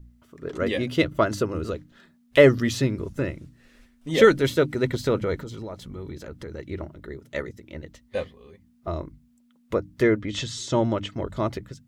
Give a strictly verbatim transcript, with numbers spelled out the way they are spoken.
of it, right? Yeah. You can't find someone who's like every single thing. Yeah. Sure, they're still they can still enjoy it because there's lots of movies out there that you don't agree with everything in it. Absolutely. Um, but there would be just so much more content because